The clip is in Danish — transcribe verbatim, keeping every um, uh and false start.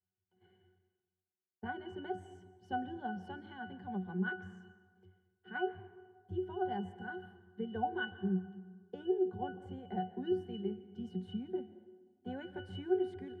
Der er en sms, som lyder sådan her. Den kommer fra Max. Hej, de får deres straf ved lovmagten. Ingen grund til at udstille disse tyve. Det er jo ikke for tyvenes skyld,